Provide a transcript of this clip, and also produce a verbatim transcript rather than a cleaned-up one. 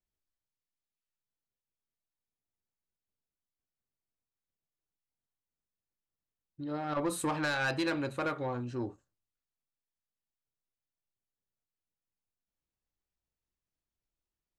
يا بص، واحنا قاعدين بنتفرج وهنشوف.